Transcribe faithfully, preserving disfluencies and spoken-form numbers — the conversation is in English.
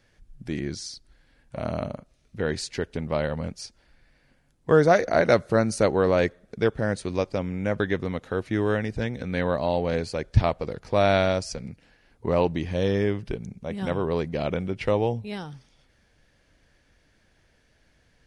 these uh, very strict environments. Whereas I, I'd have friends that were like, their parents would let them never give them a curfew or anything, and they were always like top of their class and well behaved and like yeah. never really got into trouble. Yeah.